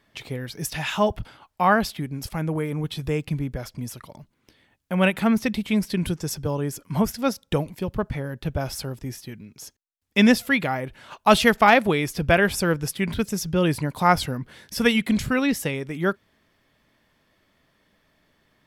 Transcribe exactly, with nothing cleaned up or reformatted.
educators is to help our students find the way in which they can be best musical. And when it comes to teaching students with disabilities, most of us don't feel prepared to best serve these students. In this free guide, I'll share five ways to better serve the students with disabilities in your classroom so that you can truly say that your